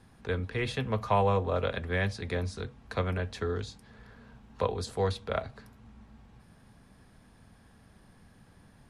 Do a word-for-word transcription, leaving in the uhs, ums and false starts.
The impatient McCulloch led an advance against the Covenanters, but was forced back.